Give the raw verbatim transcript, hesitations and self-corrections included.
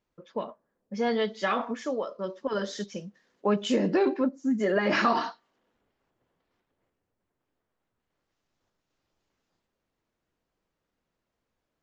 错。我现在觉得只要不是我做错的事情，我绝对不自己内耗。